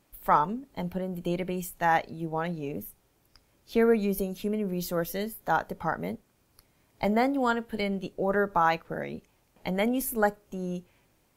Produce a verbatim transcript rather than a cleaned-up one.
from and put in the database that you want to use. Here we're using human resources dot department. And then you want to put in the order by query. And then you select the